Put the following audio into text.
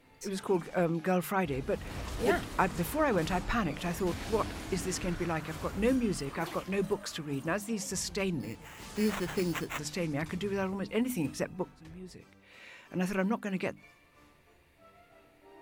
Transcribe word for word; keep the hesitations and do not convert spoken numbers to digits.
It was called um, Girl Friday, but yeah. it, I, before I went, I panicked. I thought, what is this going to be like? I've got no music, I've got no books to read. And as these sustain me, these are the things that sustain me. I could do without almost anything except books and music. And I thought, I'm not going to get